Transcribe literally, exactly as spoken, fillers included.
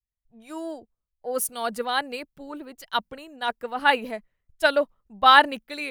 You! ਉਸ ਨੌਜਵਾਨ ਨੇ ਪੂਲ ਵਿੱਚ ਆਪਣੀ ਨੱਕ ਵਹਾਈ ਹੈ। ਚੱਲੋਬਾਹਰ ਨਿਕਲੀਏ।